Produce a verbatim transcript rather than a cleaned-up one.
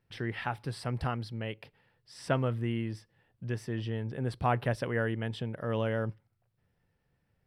have to sometimes make some of these decisions. In this podcast that we already mentioned earlier,